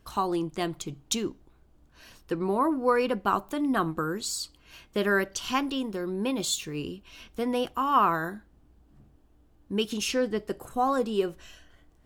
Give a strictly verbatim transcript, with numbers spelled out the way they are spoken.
calling them to do. They're more worried about the numbers that are attending their ministry than they are making sure that the quality of